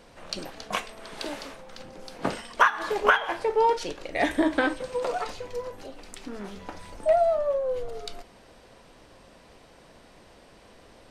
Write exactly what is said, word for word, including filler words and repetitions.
あしょぼーって言ってる。あしょぼー、あしょぼーって。うん。